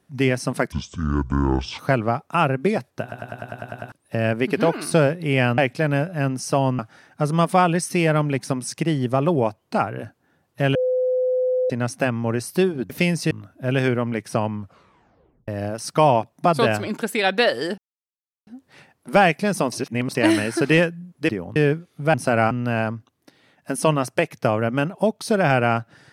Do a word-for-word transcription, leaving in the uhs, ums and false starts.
det som faktiskt är deras själva arbete. Eh, vilket mm. också är en, verkligen en, en sån... Alltså man får aldrig se dem liksom skriva låtar. Eller sina stämmor i studion. Det finns ju... Eller hur de liksom eh, skapade... Sånt som intresserar dig. Verkligen sånt som intresserar mig. Så det, det är ju en, en sån aspekt av det. Men också det här...